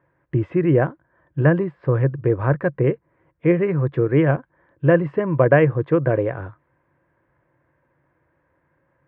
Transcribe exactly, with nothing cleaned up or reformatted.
ᱴᱤᱥᱤ ᱨᱮᱭᱟᱜ ᱞᱟᱹᱞᱤᱥ ᱥᱚᱦᱮᱫ ᱵᱮᱵᱷᱟᱨ ᱠᱟᱛᱮ ᱮᱲᱮ ᱦᱚᱪᱚ ᱨᱮᱭᱟᱜ ᱞᱟᱹᱞᱤᱥᱮᱢ ᱵᱟᱰᱟᱭ ᱦᱚᱪᱚ ᱫᱟᱲᱮᱭᱟᱜᱼᱟ ᱾